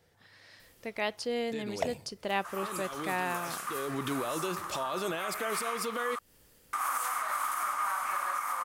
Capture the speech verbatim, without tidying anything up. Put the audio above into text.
Така че не мисля, че трябва просто е така...